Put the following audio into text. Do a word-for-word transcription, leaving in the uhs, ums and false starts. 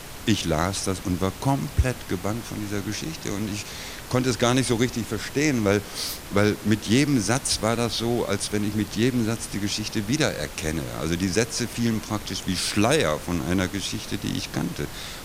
ich las das und war komplett gebannt von dieser Geschichte und ich konnte es gar nicht so richtig verstehen, weil, weil mit jedem Satz war das so, als wenn ich mit jedem Satz die Geschichte wiedererkenne. Also die Sätze fielen praktisch wie Schleier von einer Geschichte, die ich kannte.